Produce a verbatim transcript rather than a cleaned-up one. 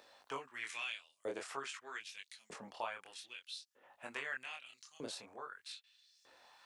Don't revile are the first words that come from Pliable's lips, and they are not unpromising words.